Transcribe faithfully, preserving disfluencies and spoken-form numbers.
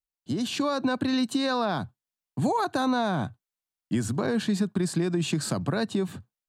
Еще одна прилетела! Вот она!» Избавившись от преследующих собратьев,